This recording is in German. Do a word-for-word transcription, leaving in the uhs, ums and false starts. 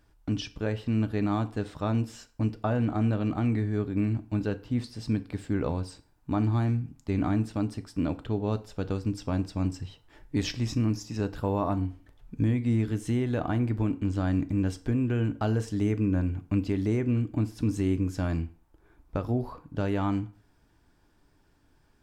und sprechen Renate, Franz und allen anderen Angehörigen unser tiefstes Mitgefühl aus. Mannheim, den einundzwanzigsten Oktober zweitausendzweiundzwanzig. Wir schließen uns dieser Trauer an. Möge ihre Seele eingebunden sein in das Bündel alles Lebenden und ihr Leben uns zum Segen sein. Baruch Dayan.